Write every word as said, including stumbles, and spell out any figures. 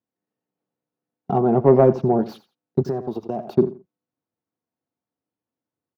Um, and I'll provide some more ex examples of that too.